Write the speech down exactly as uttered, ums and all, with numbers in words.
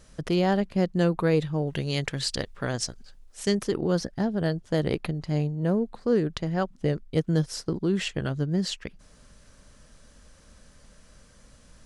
but the attic had no great holding interest at present, since it was evident that it contained no clue to help them in the solution of the mystery.